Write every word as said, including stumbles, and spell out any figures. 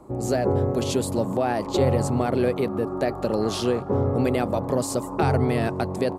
Z, пущу слова через марлю и детектор лжи. У меня вопросов армия, ответ